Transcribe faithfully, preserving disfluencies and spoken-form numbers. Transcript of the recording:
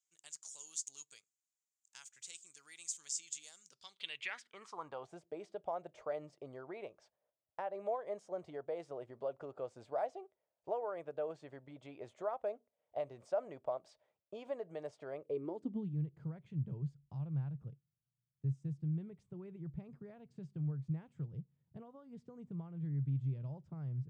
and closed looping. After taking the readings from a C G M, the pump can adjust insulin doses based upon the trends in your readings, adding more insulin to your basal if your blood glucose is rising, lowering the dose if your B G is dropping, and in some new pumps, even administering a multiple unit correction dose automatically. This system mimics the way that your pancreatic system works naturally, and although you still need to monitor your B G at all times,